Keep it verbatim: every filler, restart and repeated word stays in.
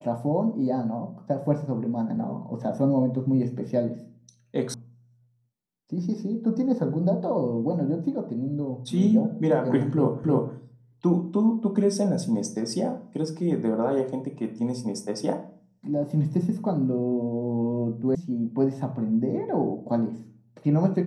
Rafón y ya, ¿no? O sea, fuerza sobrehumana, ¿no? O sea, son momentos muy especiales. Ex Sí, sí, sí. ¿Tú tienes algún dato? Bueno, yo sigo teniendo un Sí, millón, mira, por obviamente. ejemplo, ejemplo, ¿tú, tú, ¿tú crees en la sinestesia? ¿Crees que de verdad hay gente que tiene sinestesia? La sinestesia es cuando tú ves si puedes aprender o cuál es. Si no me estoy